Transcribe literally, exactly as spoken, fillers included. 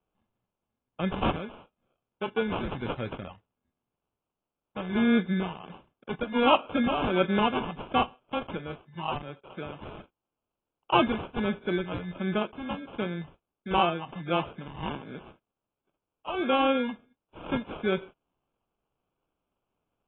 I'm surprised. That brings me to this hotel. I lose not. If it were up to mine, I would not have stopped touching this harness to. I'll just finish delivering some documents and not just in harness. Although, since just